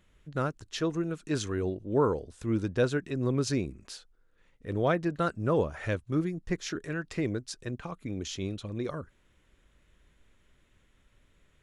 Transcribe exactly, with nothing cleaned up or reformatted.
not the children of Israel whirl through the desert in limousines? And why did not Noah have moving picture entertainments and talking machines on the ark?